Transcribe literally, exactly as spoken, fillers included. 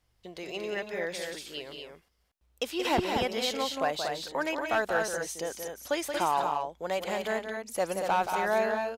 can do any repairs for you. If you have any additional questions or need further assistance, please call one eight hundred, seven five zero,